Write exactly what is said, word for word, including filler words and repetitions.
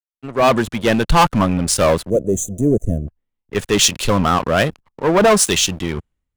The robbers began to talk among themselves what they should do with him, if they should kill him outright, or what else they should do.